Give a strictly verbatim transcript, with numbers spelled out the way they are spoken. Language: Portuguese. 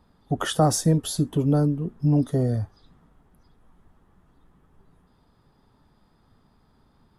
O que está sempre se tornando nunca é.